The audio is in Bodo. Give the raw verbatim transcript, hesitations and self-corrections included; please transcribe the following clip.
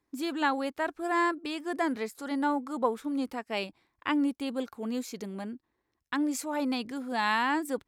जेब्ला वेटारफोरा बे गोदान रेस्टुरेन्टाव गोबाव समनि थाखाय आंनि टेबोलखौ नेवसिदोंमोन, आंनि सहायनाय गोहोआ जोबथारदोंमोन।